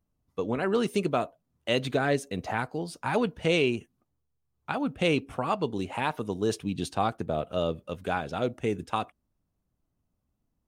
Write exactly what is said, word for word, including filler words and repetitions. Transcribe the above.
But when I really think about edge guys and tackles, I would pay, I would pay probably half of the list we just talked about of, of guys. I would pay the top